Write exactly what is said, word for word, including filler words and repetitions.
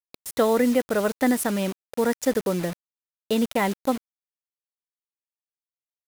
സ്റ്റോറിന്റെ പ്രവർത്തനസമയം കുറച്ചതുകൊണ്ട് എനിക്ക് അൽപ്പം